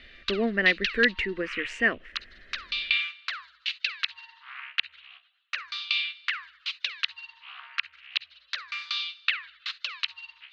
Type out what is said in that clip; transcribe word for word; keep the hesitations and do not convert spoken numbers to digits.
The woman I referred to was yourself.